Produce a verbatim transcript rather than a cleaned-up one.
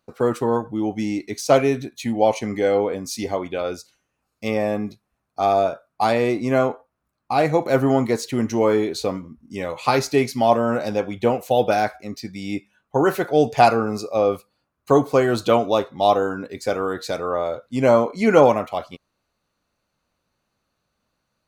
the Pro Tour. We will be excited to watch him go and see how he does. And uh, I, you know, I hope everyone gets to enjoy some, you know, high stakes modern, and that we don't fall back into the horrific old patterns of pro players don't like modern, et cetera, et cetera. You know, you know what I'm talking about.